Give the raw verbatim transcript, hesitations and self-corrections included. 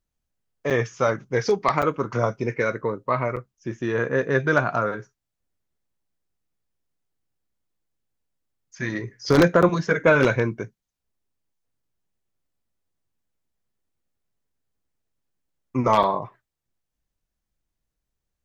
Exacto. Es un pájaro, pero claro, tienes que dar con el pájaro. Sí, sí, es, es- es de las aves. Sí, suele estar muy cerca de la gente. No.